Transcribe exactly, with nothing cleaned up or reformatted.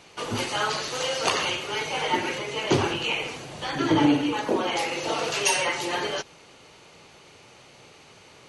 Estados estudios sobre la influencia de la presencia de familiares, tanto de la víctima como del agresor, en la veracidad de los